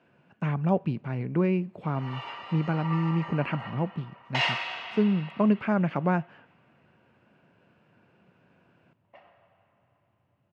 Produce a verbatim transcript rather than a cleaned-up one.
ตามเล่าปี่ไปด้วยความมีบารมีมีคุณธรรมของเล่าปี่นะครับซึ่งต้องนึกภาพนะครับว่า